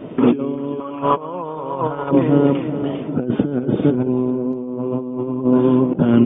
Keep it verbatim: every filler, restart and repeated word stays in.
جان خواهم پس از تو.